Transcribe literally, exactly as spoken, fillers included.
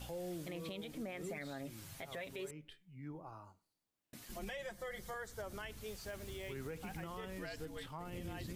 In a change of command ceremony at Joint Base. Great you are. On May the thirty-first of nineteen seventy-eight, we recognize the time is